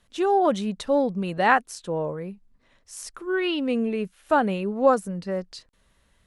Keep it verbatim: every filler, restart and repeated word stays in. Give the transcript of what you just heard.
Georgie told me that story. Screamingly funny, wasn't it?